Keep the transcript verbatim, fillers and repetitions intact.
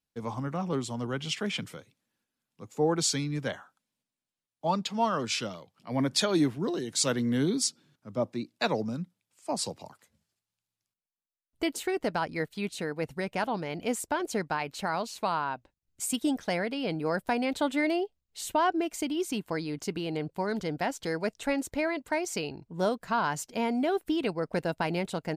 Save one hundred dollars on the registration fee. Look forward to seeing you there. On tomorrow's show, I want to tell you really exciting news about the Edelman Fossil Park. The Truth About Your Future with Ric Edelman is sponsored by Charles Schwab. Seeking clarity in your financial journey? Schwab makes it easy for you to be an informed investor with transparent pricing, low cost, and no fee to work with a financial consultant.